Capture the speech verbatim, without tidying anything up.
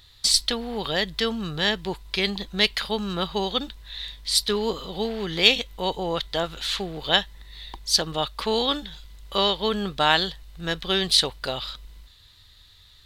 Store, dumme bukken med krumme horn sto rolig og åt av fôret, som var korn og rundball med brunsukker.